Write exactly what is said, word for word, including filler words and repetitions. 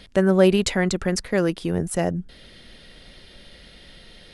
Then the lady turned to Prince Curlicue and said,